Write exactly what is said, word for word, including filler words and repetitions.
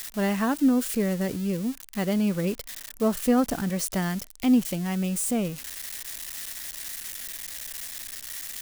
but I have no fear that you, at any rate, will fail to understand anything I may say.